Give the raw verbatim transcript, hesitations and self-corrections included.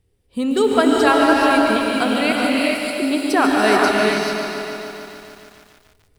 हिन्दू पञ्चाङ्गक तिथि अंग्रेजी नीचाँ अछि।